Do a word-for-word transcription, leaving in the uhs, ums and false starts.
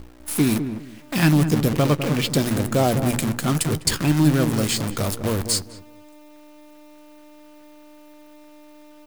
feet, and with the developed understanding of God, we can come to a timely revelation of God's words.